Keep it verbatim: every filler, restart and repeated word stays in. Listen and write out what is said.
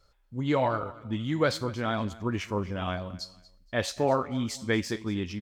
We are the U S Virgin Islands, British Virgin Islands, as far east basically as you